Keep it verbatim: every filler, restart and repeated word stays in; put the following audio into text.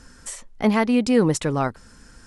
And how do you do, Mister Lark?